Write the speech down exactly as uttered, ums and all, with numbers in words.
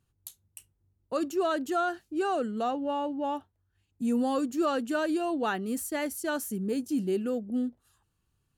Ojú ọjọ́ yóò lọ́wọ́ọ́wọ́. Ìwọ̀n ojú ọjọ́ yóò wà ní Celsius méjìlélógún.